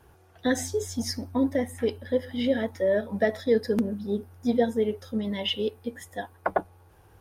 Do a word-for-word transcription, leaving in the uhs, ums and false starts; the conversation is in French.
Ainsi s'y sont entassés réfrigérateurs, batteries automobiles, divers électroménagers, et cetera.